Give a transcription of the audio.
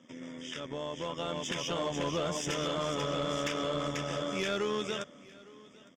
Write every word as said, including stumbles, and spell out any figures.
شبا با غم چشامو بستم یه روز